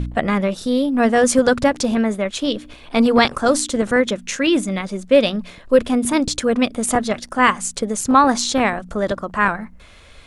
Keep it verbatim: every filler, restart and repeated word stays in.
But neither he nor those who looked up to him as their chief, and who went close to the verge of treason at his bidding, would consent to admit the subject class to the smallest share of political power.